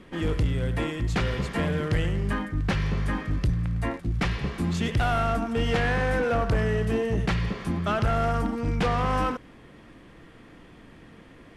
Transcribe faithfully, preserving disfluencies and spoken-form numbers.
You hear the church bell ring. She have me yellow baby, and I'm gone.